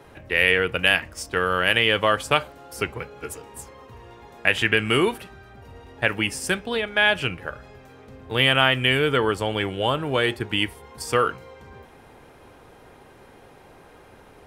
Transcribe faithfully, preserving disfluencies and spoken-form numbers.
a day or the next, or any of our subsequent visits. Had she been moved? Had we simply imagined her? Lee and I knew there was only one way to be certain.